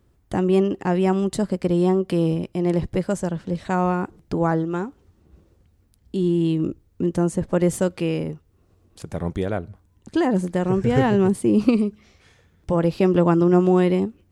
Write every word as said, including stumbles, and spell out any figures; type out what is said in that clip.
También había muchos que creían que en el espejo se reflejaba tu alma. Y entonces por eso que... Se te rompía el alma. Claro, se te rompía el alma, sí. Por ejemplo, cuando uno muere,